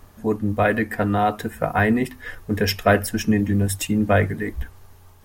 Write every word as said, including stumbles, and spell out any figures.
wurden beide Khanate vereinigt und der Streit zwischen den Dynastien beigelegt.